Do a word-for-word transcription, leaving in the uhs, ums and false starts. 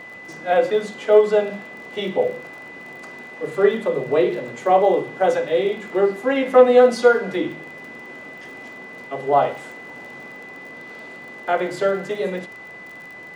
as his chosen people. We're freed from the weight and the trouble of the present age. We're freed from the uncertainty of life. Having certainty in the